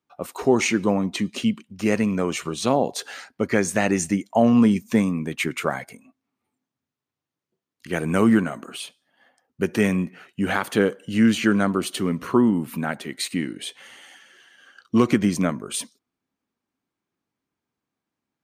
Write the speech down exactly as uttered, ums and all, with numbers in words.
of course you're going to keep getting those results because that is the only thing that you're tracking. You got to know your numbers, but then you have to use your numbers to improve, not to excuse. Look at these numbers.